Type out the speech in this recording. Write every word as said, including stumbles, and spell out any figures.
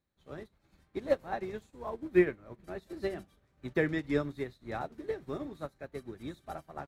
e levar isso ao governo. É o que nós fizemos. Intermediamos esse diálogo e levamos as categorias para falar